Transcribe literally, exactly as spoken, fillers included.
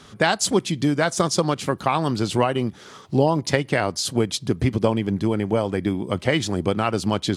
That's what you do. That's not so much for columns as writing long takeouts, which people don't even do any well. They do occasionally, but not as much as